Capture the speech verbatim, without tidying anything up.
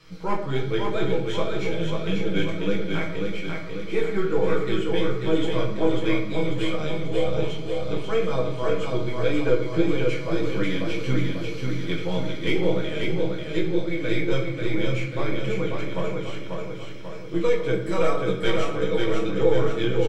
Appropriately labeled such as individually packaged. If your door is being placed on one of the inside walls, the frame-out parts will be made of two inch by three inch, two inch, two inch. If on the gable edge, it will be made of two inch by two inch parts. We'd like to cut out the base rail where the door is